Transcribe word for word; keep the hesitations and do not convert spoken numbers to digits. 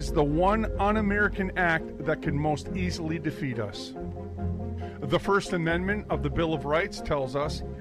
is the one un-American act that can most easily defeat us. The First Amendment of the Bill of Rights tells us